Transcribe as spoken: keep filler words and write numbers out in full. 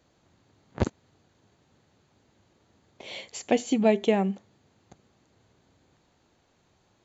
спасибо океан